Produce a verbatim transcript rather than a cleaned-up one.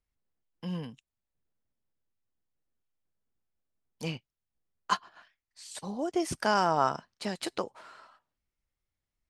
うん。ええ。あ、そうですか。じゃあちょっと、